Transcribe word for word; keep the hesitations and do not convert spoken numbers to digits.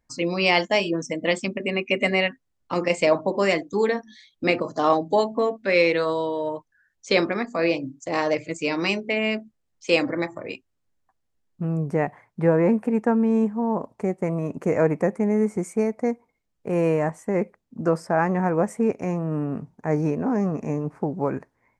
soy muy alta y un central siempre tiene que tener, aunque sea un poco de altura, me costaba un poco, pero siempre me fue bien. O sea, defensivamente siempre me fue bien. Mm, ya, yo había inscrito a mi hijo que, tenía, que ahorita tiene diecisiete, eh, hace dos años, algo así, en allí, ¿no? En, en fútbol.